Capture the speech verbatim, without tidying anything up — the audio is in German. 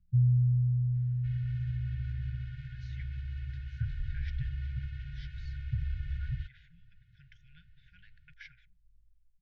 Verständigung Ausschuss. Euphorikkontrolle völlig abschaffen.